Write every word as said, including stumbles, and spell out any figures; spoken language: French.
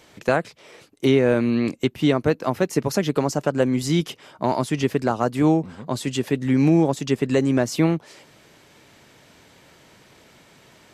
spectacle. Et, euh, et puis en fait, en fait c'est pour ça que j'ai commencé à faire de la musique. En, ensuite j'ai fait de la radio, mmh. ensuite j'ai fait de l'humour, ensuite j'ai fait de l'animation.